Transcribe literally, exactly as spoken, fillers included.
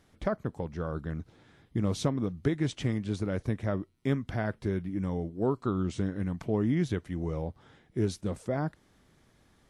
technical jargon, you know, some of the biggest changes that I think have impacted, you know, workers and, and employees, if you will, is the fact